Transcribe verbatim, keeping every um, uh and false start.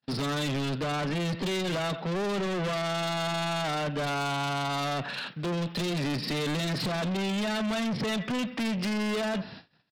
Os anjos das estrelas coroada, doutrina e excelência minha mãe sempre pedia.